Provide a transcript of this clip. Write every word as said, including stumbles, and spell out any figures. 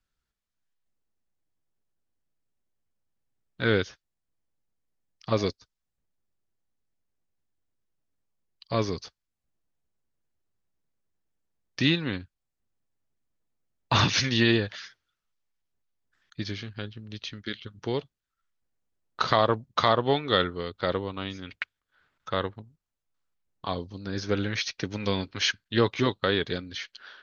Evet. Azot. Azot. Değil mi? Abi niye ya? Hidrojen, helyum, lityum, berilyum, bor. Kar karbon galiba. Karbon aynen. Karbon. Abi bunu ezberlemiştik de bunu da unutmuşum. Yok yok hayır yanlış.